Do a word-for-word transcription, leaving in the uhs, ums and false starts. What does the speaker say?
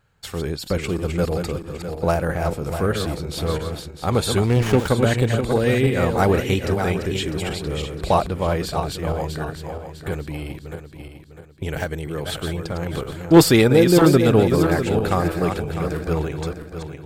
for the, especially the middle to latter half of the first season. So I'm assuming she'll come back into play. Um, I would hate to think that she was just a plot device and is no longer going to be, you know, have any real screen time. But we'll see. And then they're in the middle of an actual conflict in another building.